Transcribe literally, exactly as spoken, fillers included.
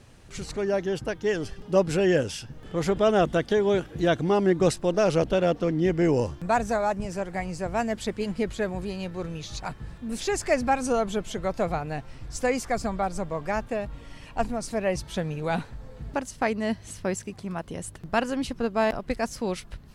Wszystko jak jest, tak jest. Dobrze jest. Proszę pana, takiego jak mamy gospodarza teraz to nie było. Bardzo ładnie zorganizowane, przepięknie przemówienie burmistrza. Wszystko jest bardzo dobrze przygotowane. Stoiska są bardzo bogate, atmosfera jest przemiła. Bardzo fajny, swojski klimat jest. Bardzo mi się podoba opieka służb.